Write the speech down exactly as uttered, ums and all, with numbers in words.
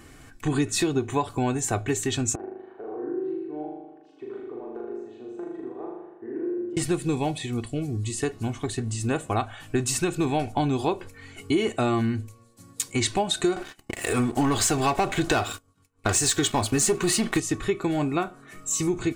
pour être sûr de pouvoir commander sa PlayStation cinq. Alors logiquement, si tu précommandes ta PlayStation cinq, tu l'auras le dix-neuf novembre si je me trompe, ou dix-sept, non je crois que c'est le dix-neuf, voilà, le dix-neuf novembre en Europe, et, euh, et je pense que euh, on ne le recevra pas plus tard. Enfin, c'est ce que je pense, mais c'est possible que ces précommandes là, si vous précommandez